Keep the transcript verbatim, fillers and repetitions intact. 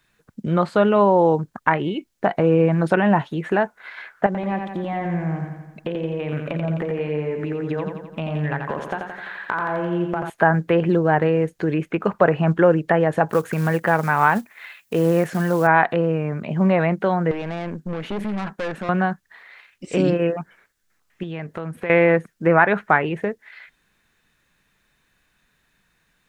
No solo ahí, ta- eh, no solo en las islas, también aquí en, eh, en donde vivo yo, en la costa, hay bastantes lugares turísticos. Por ejemplo, ahorita ya se aproxima el carnaval. Es un lugar, eh, es un evento donde vienen muchísimas personas, Sí. eh, y entonces de varios países.